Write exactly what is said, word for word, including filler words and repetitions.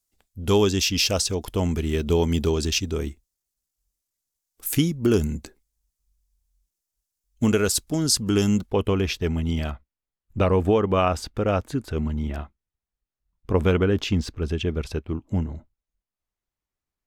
douăzeci și șase octombrie două mii douăzeci și doi. Fii blând. Un răspuns blând potolește mânia, dar o vorbă aspră ațâță mânia. Proverbele cincisprezece, versetul unu.